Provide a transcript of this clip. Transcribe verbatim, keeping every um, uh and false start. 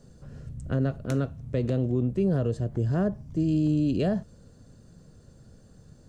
Anak-anak pegang gunting harus hati-hati ya.